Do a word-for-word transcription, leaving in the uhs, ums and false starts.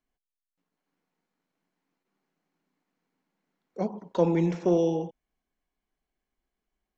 Oh, Kominfo.